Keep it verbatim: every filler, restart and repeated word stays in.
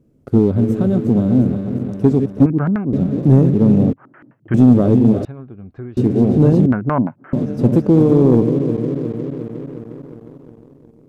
그 한 사 년 동안은 계속 공부를 한다는 거잖아요. 네. 이런 뭐 주진우 라이브 채널도 좀 들으시고 네. 하시면서 재테크